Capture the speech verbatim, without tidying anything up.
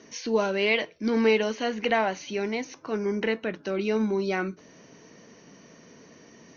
su haber numerosas grabaciones con un repertorio muy amplio.